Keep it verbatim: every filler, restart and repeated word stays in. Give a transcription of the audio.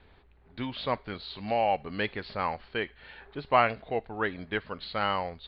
do something small but make it sound thick just by incorporating different sounds